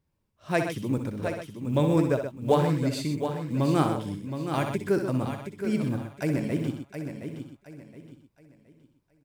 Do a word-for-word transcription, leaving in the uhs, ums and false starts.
ꯍꯥꯏꯈꯤꯕ ꯃꯇꯝꯗ ꯃꯉꯣꯟꯗ ꯋꯥꯍꯩ ꯂꯤꯁꯤꯡ ꯃꯉꯥꯒꯤ ꯑꯥꯔꯇꯤꯀꯜ ꯑꯃ ꯄꯤꯗꯨꯅ ꯑꯩꯅ ꯂꯩꯈꯤ꯫